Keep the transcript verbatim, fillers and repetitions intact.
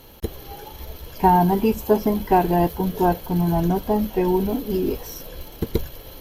Cada analista se encarga de puntuar con una nota entre uno y diez.